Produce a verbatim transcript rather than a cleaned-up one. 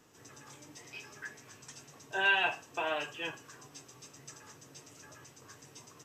Ah, fudge.